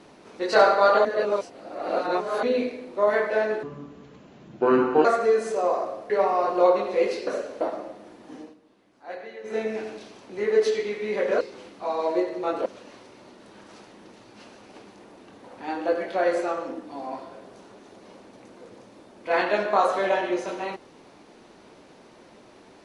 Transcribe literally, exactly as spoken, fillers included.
which are part of the uh, we go ahead and bypass this uh, uh, login page. I'll be using live H T T P header uh, with mantra, and let me try some uh, random password and username.